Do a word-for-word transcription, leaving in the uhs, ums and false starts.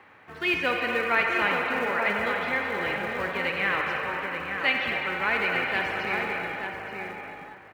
Please open the right side door and look carefully before getting out. Thank you for riding with us too.